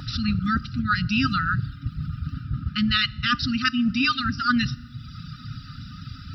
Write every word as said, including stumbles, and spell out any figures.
actually work for a dealer, and that actually having dealers on this